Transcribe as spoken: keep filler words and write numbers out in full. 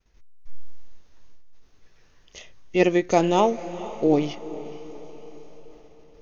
первый канал ой